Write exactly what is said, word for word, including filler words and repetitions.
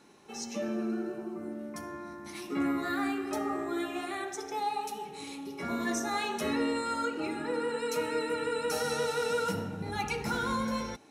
It's true, but I know I'm who I am today because I knew you like a comet.